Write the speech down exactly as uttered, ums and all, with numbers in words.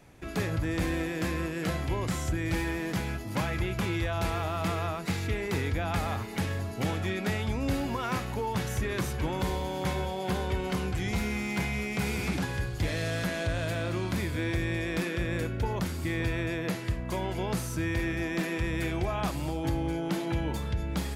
Perder você vai me guiar, chegar onde nenhuma cor se esconde. Quero viver porque com você